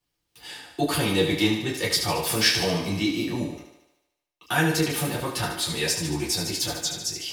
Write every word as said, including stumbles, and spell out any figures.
Ukraine beginnt mit Export von Strom in die E U. Ein Artikel von Epoch Times vom ersten Juli zweitausendzweiundzwanzig.